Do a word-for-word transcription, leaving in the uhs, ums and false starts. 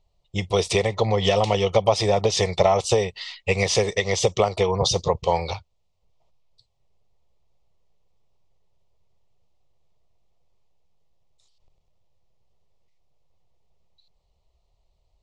y pues tiene como ya la mayor capacidad de centrarse en ese, en ese plan que uno se proponga.